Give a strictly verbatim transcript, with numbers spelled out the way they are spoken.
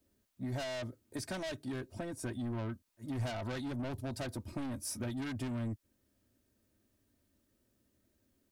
you have, it's kind of like your plants that you are, you have, right? You have multiple types of plants that you're doing.